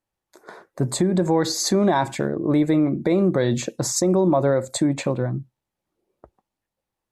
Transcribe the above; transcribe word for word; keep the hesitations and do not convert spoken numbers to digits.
The two divorced soon after, leaving Bainbridge a single mother of two children.